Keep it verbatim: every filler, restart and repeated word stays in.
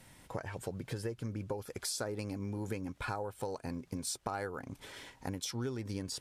quite helpful because they can be both exciting and moving and powerful and inspiring. And it's really the inspiration